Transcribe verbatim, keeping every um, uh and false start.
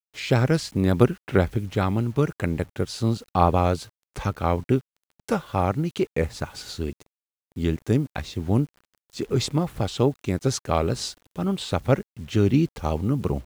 شہرس نیبر ٹریفک جامن بٔر کنڈکٹر سٕنز آواز تھکاوٹہٕ تہٕ ہارنہٕ کہِ احساسہٕ سۭتۍ ییٚلہ تٔمۍ اسہ ووٚن ز أسۍ ما پھسو کینژس کالس پنن سفر جٲری تھاونہٕ برٛونٛہہ۔